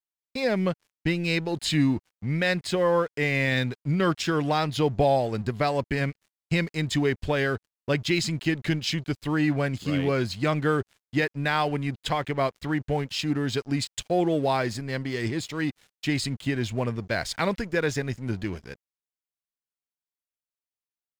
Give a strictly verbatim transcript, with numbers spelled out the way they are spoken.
him being able to mentor and nurture Lonzo Ball and develop him, him into a player. Like Jason Kidd couldn't shoot the three when he right. was younger, yet now when you talk about three-point shooters, at least total-wise in the N B A history, Jason Kidd is one of the best. I don't think that has anything to do with it.